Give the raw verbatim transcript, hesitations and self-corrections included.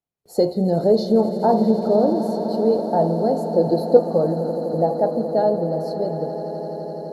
C'est une région agricole située à l'ouest de Stockholm, la capitale de la Suède.